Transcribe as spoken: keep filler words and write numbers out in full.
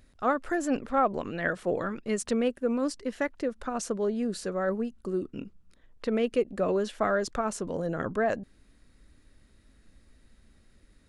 Our present problem, therefore, is to make the most effective possible use of our wheat gluten, to make it go as far as possible in our bread.